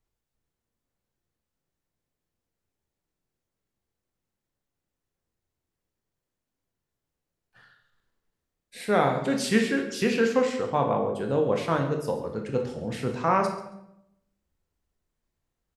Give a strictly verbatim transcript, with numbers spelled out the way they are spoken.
是啊，就其实其实说实话吧，我觉得我上一个走了的这个同事，他